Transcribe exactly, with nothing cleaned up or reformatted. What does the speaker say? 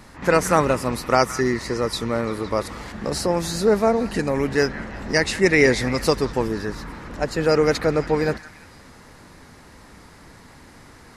Teraz sam wracam z pracy i się zatrzymałem, no zobacz. No są złe warunki, no ludzie jak świry jeżdżą, no co tu powiedzieć. A ciężaróweczka no powinna